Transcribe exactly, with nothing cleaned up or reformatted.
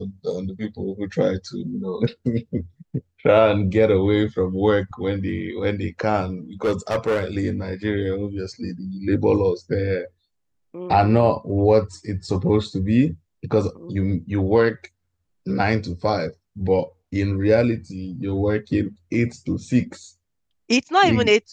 on the people who try to, you know, try and get away from work when they when they can, because apparently in Nigeria, obviously the labor laws there mm. are not what it's supposed to be, because mm. you you work nine to five, but in reality you're working eight to six. It's not even eight